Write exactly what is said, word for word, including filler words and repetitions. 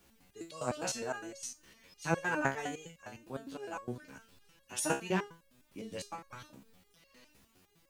de todas las edades salgan a la calle al encuentro de la burla, la sátira y el desparpajo.